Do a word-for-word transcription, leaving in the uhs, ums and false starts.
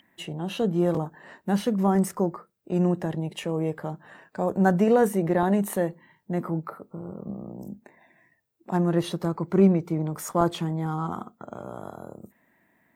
Naša djela, našeg vanjskog i unutarnjeg čovjeka, kao nadilazi granice nekog, um, ajmo reći to tako, primitivnog shvaćanja uh,